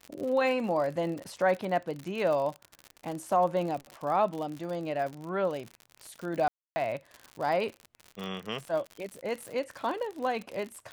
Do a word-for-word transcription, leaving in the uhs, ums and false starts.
way more than striking up a deal and solving a problem, doing it a really screwed up way, right? Mm-hmm. So it's it's it's kind of like it's